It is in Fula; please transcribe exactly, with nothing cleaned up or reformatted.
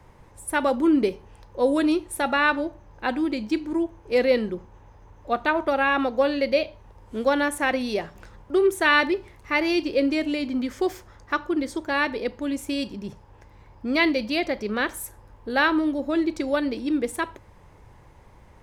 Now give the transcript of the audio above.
sababunde o woni sababu adude jibru e rendu o tawtorama golle ɗe gona sariya ɗum saabi hareji e nder leydi ndi fof hakkunde sukaɓe e policeji ɗi ñande jeetati mars laamu ngu holliti wonde yimɓe sappo